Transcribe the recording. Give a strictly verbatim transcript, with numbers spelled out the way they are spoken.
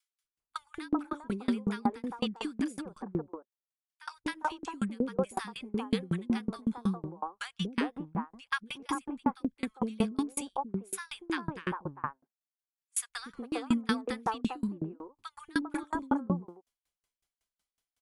Pengguna perlu menyalin tautan video tersebut. Tautan video dapat disalin dengan menekan tombol bagikan di aplikasi TikTok dan memilih opsi salin tautan. Setelah menyalin tautan video, pengguna perlu